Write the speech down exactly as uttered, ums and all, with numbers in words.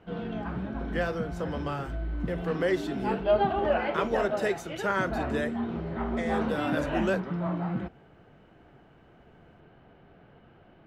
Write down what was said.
Gathering some of my information here. I'm going to take some time today, and uh, as we let